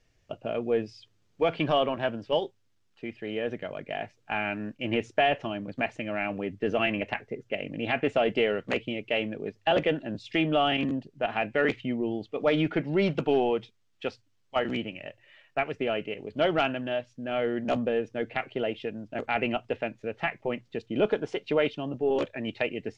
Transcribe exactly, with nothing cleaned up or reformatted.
uh, was working hard on Heaven's Vault two, three years ago, I guess, and in his spare time was messing around with designing a tactics game. And he had this idea of making a game that was elegant and streamlined, that had very few rules, but where you could read the board just by reading it. That was the idea. It was no randomness, no numbers, no calculations, no adding up defense and attack points. Just you look at the situation on the board and you take your decision.